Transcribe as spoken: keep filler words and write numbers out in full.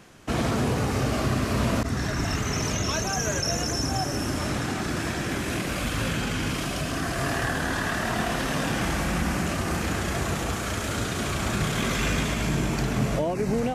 Abi bu ne?